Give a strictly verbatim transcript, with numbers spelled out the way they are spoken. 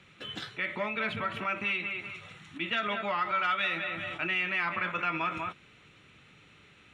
કે કોંગ્રેસ પક્ષમાંથી બીજા લોકો આગળ આવે અને એને આપણે બધા મત